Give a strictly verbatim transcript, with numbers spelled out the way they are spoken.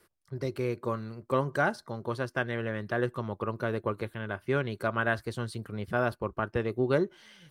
de que con Chromecast, con cosas tan elementales como Chromecast de cualquier generación y cámaras que son sincronizadas por parte de Google,